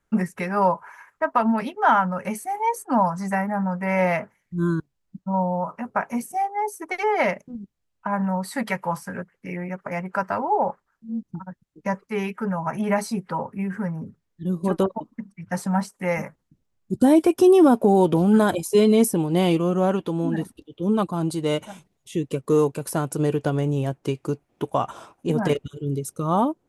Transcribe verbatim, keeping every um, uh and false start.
んですけど、やっぱもう今、あの、エスエヌエス の時代なので、うん。もう、やっぱ エスエヌエス で、あの、集客をするっていう、やっぱやり方を、あやっていくのがいいらしいというふうに、なるほど。ちょっといたしまして、具体的には、こう、どんな エスエヌエス もね、いろいろあると思うんですけど、どんな感じではい。集客、お客さん集めるためにやっていくとか、予はい。定があるんですか？